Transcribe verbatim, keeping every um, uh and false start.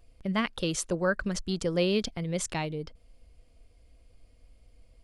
In that case, the work must be delayed and misguided.